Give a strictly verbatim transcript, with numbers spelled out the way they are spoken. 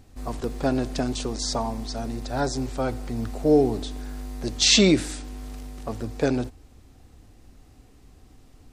of the penitential psalms, and it has in fact been called the chief of the penitential